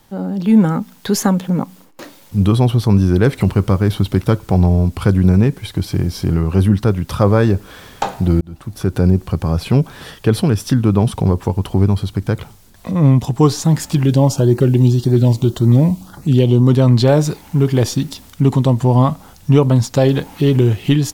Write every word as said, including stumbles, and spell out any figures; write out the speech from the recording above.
euh, l'humain, tout simplement. deux cent soixante-dix élèves qui ont préparé ce spectacle pendant près d'une année, puisque c'est, c'est le résultat du travail de, de toute cette année de préparation. Quels sont les styles de danse qu'on va pouvoir retrouver dans ce spectacle ? On propose cinq styles de danse à l'école de musique et de danse de Thonon. Il y a le modern jazz, le classique, le contemporain, l'urban style et le heels